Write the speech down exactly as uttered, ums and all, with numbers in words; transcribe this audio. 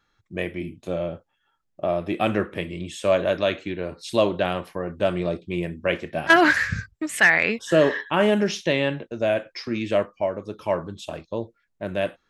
maybe the uh, the underpinnings. So I'd, I'd like you to slow it down for a dummy like me and break it down. Oh, I'm sorry. So I understand that trees are part of the carbon cycle and that